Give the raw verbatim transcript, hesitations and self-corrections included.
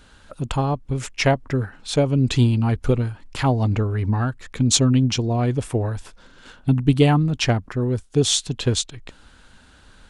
At the top of Chapter seventeen I put a calendar remark concerning July the fourth, and began the chapter with this statistic.